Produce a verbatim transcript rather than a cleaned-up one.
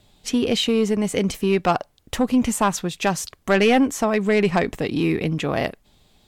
issues in this interview, but talking to Sass was just brilliant, so I really hope that you enjoy it.